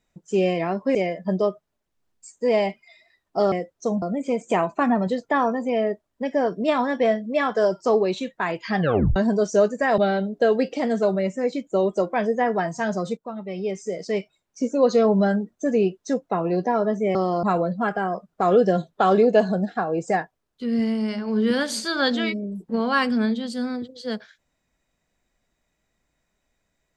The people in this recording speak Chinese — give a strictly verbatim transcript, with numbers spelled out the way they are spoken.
街，然后会有很多这些呃中的那些小贩，他们就是到那些那个庙那边庙的周围去摆摊。很多时候就在我们的 weekend 的时候，我们也是会去走走，不然是在晚上的时候去逛那边夜市。所以其实我觉得我们这里就保留到那些呃文化到保留的保留的很好一下。对，我觉得是的，就是嗯。国外可能就真的就是